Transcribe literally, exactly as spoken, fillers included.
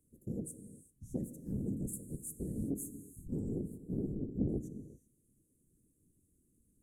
can shift our progressive experience of emotion.